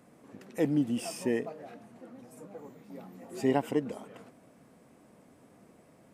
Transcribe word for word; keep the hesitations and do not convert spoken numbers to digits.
e mi disse: sei raffreddato.